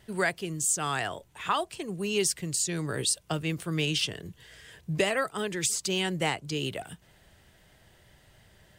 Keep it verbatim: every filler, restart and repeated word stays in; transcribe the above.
reconcile? How can we as consumers of information better understand that data?